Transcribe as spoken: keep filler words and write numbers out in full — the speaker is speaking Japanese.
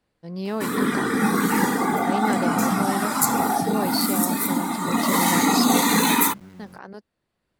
の匂いとか、なんか今でも思い出すとすごい幸せな気持ちになるし、なんかあの